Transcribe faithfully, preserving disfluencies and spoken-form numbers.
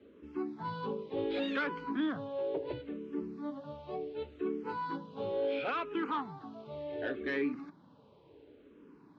Kijk hier. Gaat uw gang. Oké. Okay.